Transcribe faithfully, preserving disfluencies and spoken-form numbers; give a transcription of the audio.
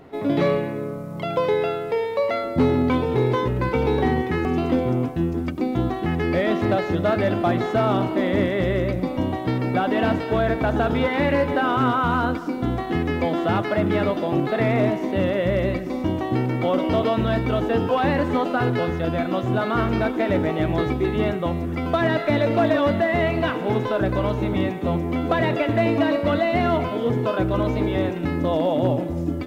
Esta ciudad del paisaje, la de las puertas abiertas, nos ha premiado con creces por todos nuestros esfuerzos al concedernos la manga que le veníamos pidiendo, para que el coleo tenga justo reconocimiento, para que tenga el coleo justo reconocimiento.